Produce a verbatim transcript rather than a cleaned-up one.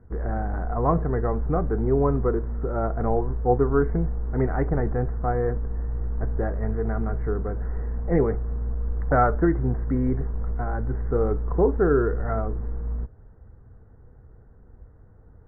uh, a long time ago. It's not the new one, but it's uh, an old, older version. I mean, I can identify it as that engine. I'm not sure, but anyway, uh, thirteen speed. Uh, this is a closer. Uh,